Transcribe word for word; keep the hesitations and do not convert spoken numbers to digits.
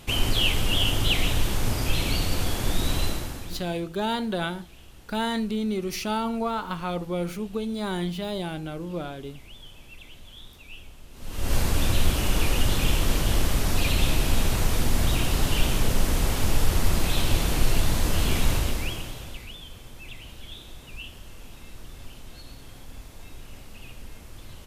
Kya Uganda kandi nirushangwa aha rubaju rw'enyanja ya Narubaare.